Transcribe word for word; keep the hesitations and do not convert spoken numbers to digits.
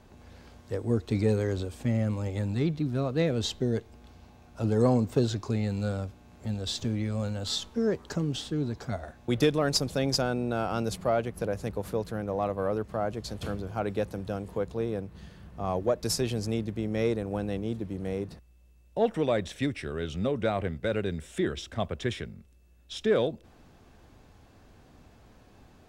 that work together as a family, and they develop, they have a spirit of their own physically in the in the studio, and a spirit comes through the car. We did learn some things on, uh, on this project that I think will filter into a lot of our other projects in terms of how to get them done quickly and uh, what decisions need to be made and when they need to be made. Ultralight's future is no doubt embedded in fierce competition. Still,